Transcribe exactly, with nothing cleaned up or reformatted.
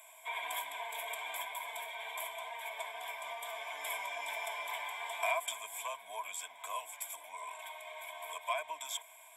After the floodwaters engulfed the world, the Bible describes